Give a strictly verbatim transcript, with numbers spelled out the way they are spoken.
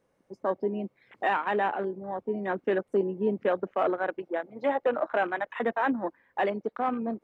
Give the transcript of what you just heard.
المستوطنين على المواطنين الفلسطينيين في الضفة الغربية. من جهة أخرى ما نتحدث عنه الانتقام من